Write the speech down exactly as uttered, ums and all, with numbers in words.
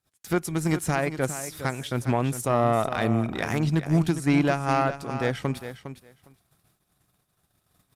Es wird so ein bisschen gezeigt, dass Frankensteins Monster ein, ja, eigentlich eine gute Seele hat und der schon